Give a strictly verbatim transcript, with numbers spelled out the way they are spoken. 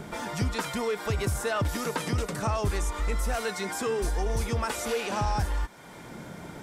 You just do it for yourself. You the, you the coldest, intelligent too. Ooh, you my sweetheart.